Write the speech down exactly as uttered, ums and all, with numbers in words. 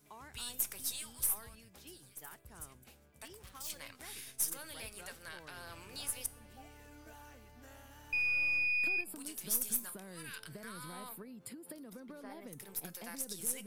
петь, какие условия. Так, начинаем. Светлана Леонидовна, э, мне известно, будет вестись на Ура на крымско-татарский язык